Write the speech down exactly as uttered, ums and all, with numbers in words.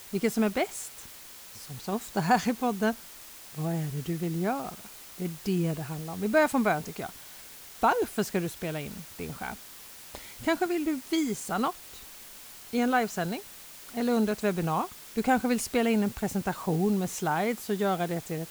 Vilket som är bäst? Som så ofta här i podden. Vad är det du vill göra? Det är det det handlar om. Vi börjar från början tycker jag. Varför ska du spela in din skärm? Kanske vill du visa något i en livesändning eller under ett webbinar. Du kanske vill spela in en presentation med slides och göra det till ett